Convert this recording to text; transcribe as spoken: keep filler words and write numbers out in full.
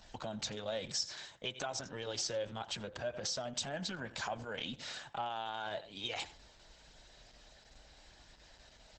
walk on two legs, it doesn't really serve much of a purpose. So in terms of recovery, uh, yeah.